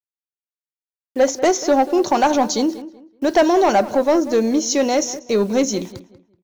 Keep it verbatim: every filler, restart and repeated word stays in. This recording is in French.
L'espèce se rencontre en Argentine, notamment dans la province de Misiones et au Brésil.